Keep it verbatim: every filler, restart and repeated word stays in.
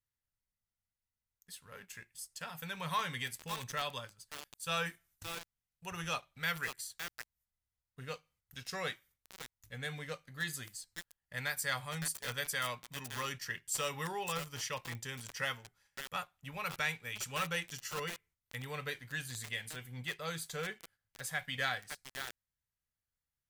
This road trip is tough. And then we're home against Portland Trailblazers. So, what do we got? Mavericks. We got Detroit. And then we got the Grizzlies. And that's our home. Uh, that's our little road trip. So, we're all over the shop in terms of travel. But you want to bank these. You want to beat Detroit. And you want to beat the Grizzlies again. So, if you can get those two, that's happy days.